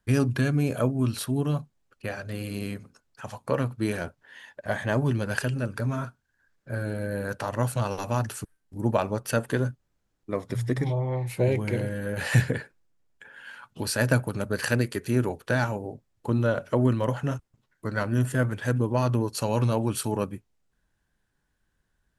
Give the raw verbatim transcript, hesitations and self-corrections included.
هي قدامي أول صورة يعني، هفكرك بيها. احنا أول ما دخلنا الجامعة اه اتعرفنا على بعض في جروب على الواتساب كده، لو تفتكر. اه و... فاكر. وساعتها كنا بنتخانق كتير وبتاع، وكنا أول ما رحنا كنا عاملين فيها بنحب بعض، وتصورنا أول صورة دي.